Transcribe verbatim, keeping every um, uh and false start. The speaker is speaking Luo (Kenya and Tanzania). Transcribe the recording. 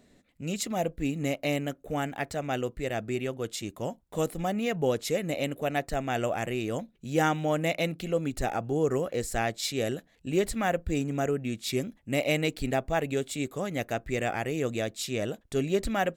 Ng'ich mar pi ne en kwan atamalo piero abiriyo gochiko, koth manie boche ne en kwan atamalo ariyo, yamo ne en kilomita aboro e saa achiel, liet mar piny mar odiechieng' ne en e kind apar gi ochiko nyaka piero ariyo gi achiel, to liet mar